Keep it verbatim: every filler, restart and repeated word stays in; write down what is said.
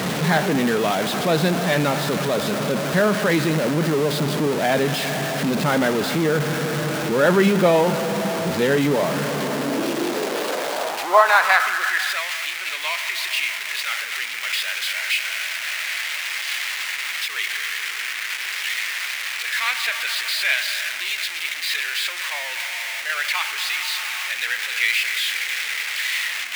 happen in your lives, pleasant and not so pleasant. But paraphrasing a Woodrow Wilson School adage from the time I was here, wherever you go, there you are. If you are not happy with yourself, even the loftiest achievement is not going to bring you much satisfaction. Three, the concept of success leads me to consider so-called meritocracies and their implications.